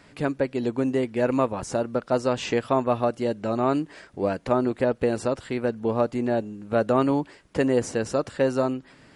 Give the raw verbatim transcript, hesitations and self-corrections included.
کمپک لگنده گرما و سر به قضا شیخان و هاتیت دانان و تانو که پینصد خیوت بوهاتین و دانو تنه سیصد خیزان